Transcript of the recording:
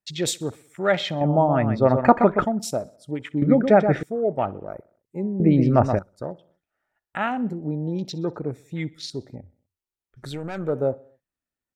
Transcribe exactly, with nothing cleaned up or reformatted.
to just refresh our minds on a couple of concepts which we looked at before, by the way, in these Masechet Tosafot, and we need to look at a few psukim. Because remember, the